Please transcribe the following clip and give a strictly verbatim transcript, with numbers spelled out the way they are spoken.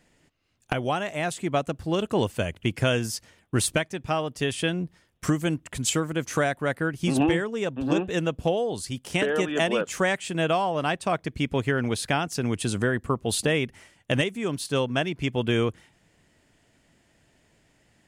I want to ask you about the political effect because respected politician, proven conservative track record, he's mm-hmm. barely a blip mm-hmm. in the polls. He can't barely get any blip. traction at all. And I talk to people here in Wisconsin, which is a very purple state, and they view him still, many people do,